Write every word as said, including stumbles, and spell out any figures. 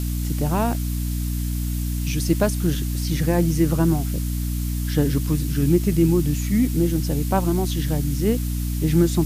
et cetera. Je ne sais pas ce que je, si je réalisais vraiment en fait. Je, je, pose, je mettais des mots dessus, mais je ne savais pas vraiment si je réalisais et je me sentais